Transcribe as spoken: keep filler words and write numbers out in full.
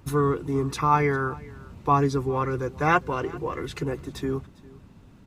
over the entire bodies of water that that body of water is connected to.